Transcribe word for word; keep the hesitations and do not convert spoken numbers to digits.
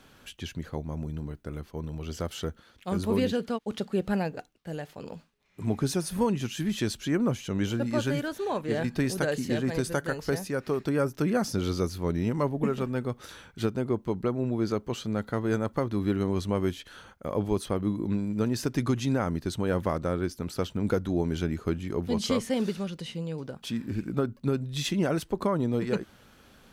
Przecież Michał ma mój numer telefonu, może zawsze On zadzwonić. Powie, że to oczekuje pana telefonu. Mogę zadzwonić, oczywiście, z przyjemnością. Jeżeli, to po jeżeli, tej rozmowie jeżeli to jest, taki, się, jeżeli to jest taka kwestia, to, to, ja, to jasne, że zadzwonię. Nie ma w ogóle żadnego, żadnego problemu. Mówię, zaproszę na kawę. Ja naprawdę uwielbiam rozmawiać o Wrocławiu. No niestety godzinami. To jest moja wada, że jestem strasznym gadułą, jeżeli chodzi o Wrocław. No dzisiaj Sejm być może to się nie uda. Ci, no, no dzisiaj nie, ale spokojnie. No ja...